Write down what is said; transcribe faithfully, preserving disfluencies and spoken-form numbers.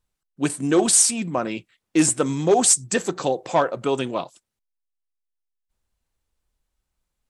with no seed money is the most difficult part of building wealth.